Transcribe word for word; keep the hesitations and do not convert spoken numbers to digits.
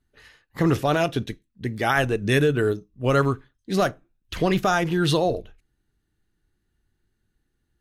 Come to find out that the, the guy that did it or whatever, he's like twenty-five years old.